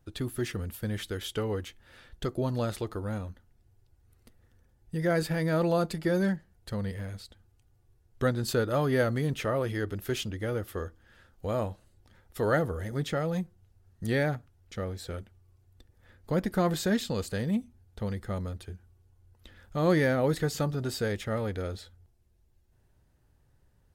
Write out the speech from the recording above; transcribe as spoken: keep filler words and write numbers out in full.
The two fishermen finished their stowage, took one last look around. "You guys hang out a lot together?" Tony asked. Brendan said, "Oh yeah, me and Charlie here have been fishing together for, well, forever, ain't we, Charlie?" "Yeah," Charlie said. "Quite the conversationalist, ain't he?" Tony commented. "Oh yeah, always got something to say, Charlie does."